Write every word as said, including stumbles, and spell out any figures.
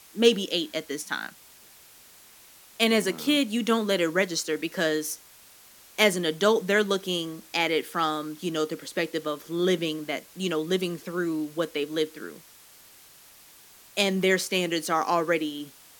maybe eight at this time. And as a kid, you don't let it register because as an adult, they're looking at it from, you know, the perspective of living that, you know, living through what they've lived through. And their standards are already